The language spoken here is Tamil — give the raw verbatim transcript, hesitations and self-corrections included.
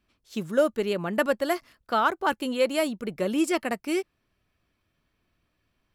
இவ்ளோ பெரிய மண்டபத்துல கார் பார்க்கிங் ஏரியா இப்படி கலீஜா கிடக்கு.